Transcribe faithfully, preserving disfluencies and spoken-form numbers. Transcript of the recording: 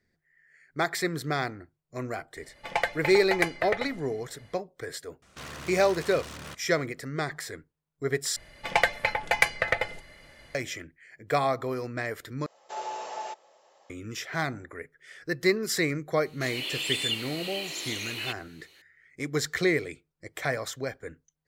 Maxim's man unwrapped it, revealing an oddly wrought bolt pistol. He held it up, showing it to Maxim, with its gargoyle-mouthed strange hand grip that didn't seem quite made to fit a normal human hand. It was clearly a chaos weapon.